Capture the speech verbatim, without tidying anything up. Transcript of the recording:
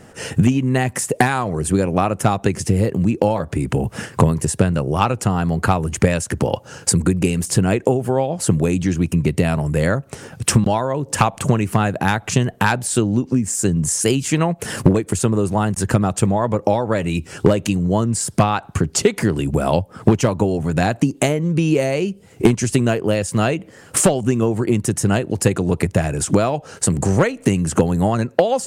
the next hours. We got a lot of topics to hit, and we are, people, going to spend a lot of time on college basketball. Some good games tonight overall, some wagers we can get down on there. Tomorrow, top twenty-five action, absolutely sensational. We'll wait for some of those lines to come out tomorrow, but already liking one spot particularly well, which I'll go over that. The N B A, interesting night last night, folding over into tonight. We'll take a look at that as well. Some great things going on, and also